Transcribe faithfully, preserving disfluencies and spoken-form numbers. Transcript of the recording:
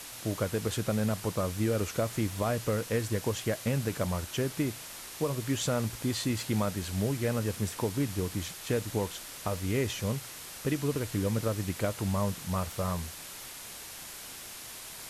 που κατέπεσε ήταν ένα από τα δύο αεροσκάφη Viper ες διακόσια έντεκα Marchetti που ανακουπιούσαν πτήση σχηματισμού για ένα διαφημιστικό βίντεο της Jetworks Aviation περίπου δώδεκα χιλιόμετρα δυτικά του Mount Martha.